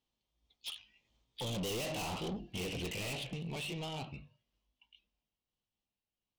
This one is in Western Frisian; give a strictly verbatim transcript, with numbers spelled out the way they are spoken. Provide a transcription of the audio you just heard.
Oan 'e biljarttafel hie er de krêften mei syn maaten.